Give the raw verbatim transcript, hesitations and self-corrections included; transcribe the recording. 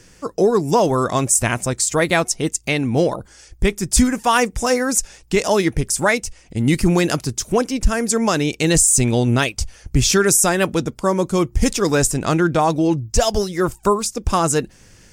or lower on stats like strikeouts, hits, and more. Pick to two to five players, get all your picks right, and you can win up to twenty times your money in a single night. Be sure to sign up with the promo code PitcherList and Underdog will double your first deposit.